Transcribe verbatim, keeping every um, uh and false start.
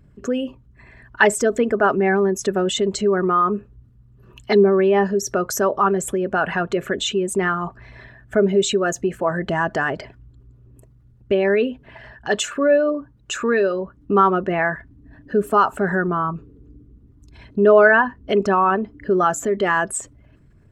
I still think about Marilyn's devotion to her mom, and Maria, who spoke so honestly about how different she is now from who she was before her dad died. Barry, a true, true mama bear who fought for her mom. Nora and Dawn, who lost their dads.